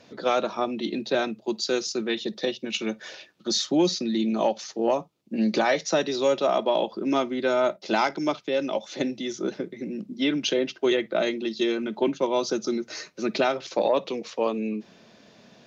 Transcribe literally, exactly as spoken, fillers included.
gerade haben, die internen Prozesse, welche technische Ressourcen liegen auch vor. Gleichzeitig sollte aber auch immer wieder klar gemacht werden, auch wenn diese in jedem Change-Projekt eigentlich eine Grundvoraussetzung ist, ist eine klare Verortung von